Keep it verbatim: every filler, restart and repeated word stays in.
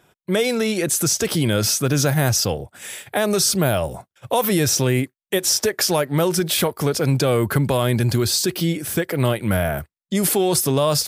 Mainly, it's the stickiness that is a hassle. And the smell. Obviously, it sticks like melted chocolate and dough combined into a sticky, thick nightmare. You force the last